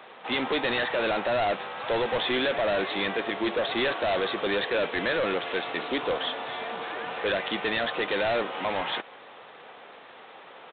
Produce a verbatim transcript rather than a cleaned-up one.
tiempo y tenías que adelantar a todo posible para el siguiente circuito así hasta a ver si podías quedar primero en los tres circuitos. Pero aquí teníamos que quedar, vamos...